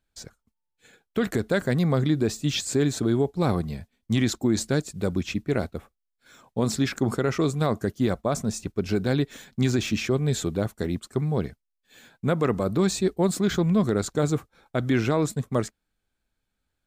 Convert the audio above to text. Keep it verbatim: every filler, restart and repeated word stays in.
Только так они могли достичь цели своего плавания, не рискуя стать добычей пиратов. Он слишком хорошо знал, какие опасности поджидали незащищенные суда в Карибском море. На Барбадосе он слышал много рассказов о безжалостных морских